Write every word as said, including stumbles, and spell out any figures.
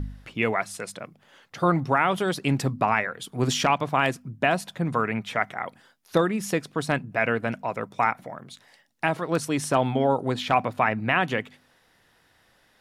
P O S system. Turn browsers into buyers with Shopify's best converting checkout, thirty-six percent better than other platforms. Effortlessly sell more with Shopify Magic.